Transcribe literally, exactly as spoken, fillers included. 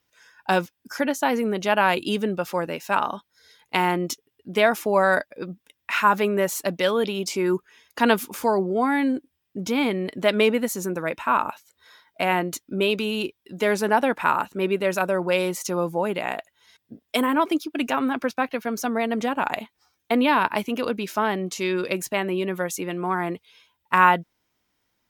of criticizing the Jedi even before they fell. And therefore having this ability to kind of forewarn Din that maybe this isn't the right path. And maybe there's another path. Maybe there's other ways to avoid it. And I don't think you would have gotten that perspective from some random Jedi. And yeah, I think it would be fun to expand the universe even more and add